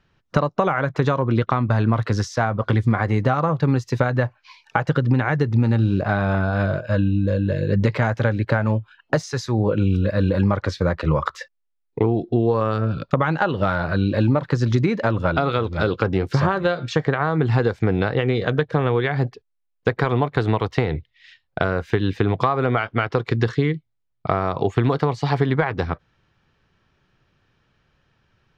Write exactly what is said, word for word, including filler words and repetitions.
ترى اطلع على التجارب اللي قام بها المركز السابق اللي في معهد إدارة، وتم الاستفادة أعتقد من عدد من الدكاترة اللي كانوا أسسوا المركز في ذاك الوقت. وطبعا ألغى المركز الجديد، ألغى ألغى القديم. فهذا بشكل عام الهدف منه. يعني أتذكر أن ولي العهد ذكر المركز مرتين في في المقابلة مع مع ترك الدخيل، وفي المؤتمر الصحفي اللي بعدها.